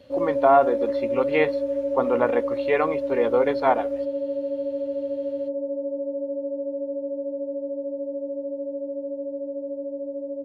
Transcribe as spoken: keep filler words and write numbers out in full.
documentada desde el siglo diez, cuando la recogieron historiadores árabes.